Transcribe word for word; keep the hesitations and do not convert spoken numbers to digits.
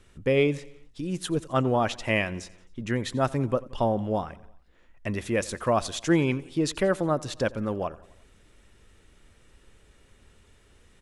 Bathe, he eats with unwashed hands, he drinks nothing but palm wine. And if he has to cross a stream, he is careful not to step in the water.